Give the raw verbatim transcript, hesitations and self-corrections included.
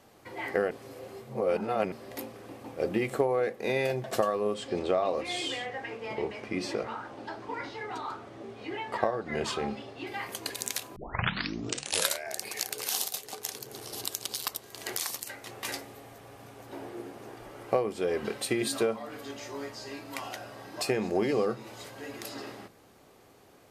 Aaron, what, none. A decoy and Carlos Gonzalez. Opisa. Card missing. Crack. Jose Batista. Tim Wheeler.